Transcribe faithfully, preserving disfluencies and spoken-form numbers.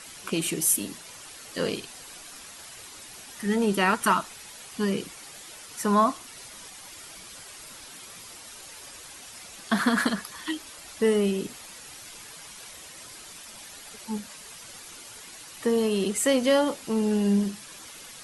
可以学习。对，可是你只要找对什么？对，嗯，对，所以就嗯。